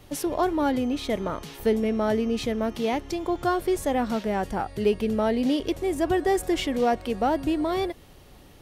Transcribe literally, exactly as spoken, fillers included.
और मालिनी शर्मा। फिल्म में मालिनी शर्मा की एक्टिंग को काफी सराहा गया था, लेकिन मालिनी इतने जबरदस्त शुरुआत के बाद भी माया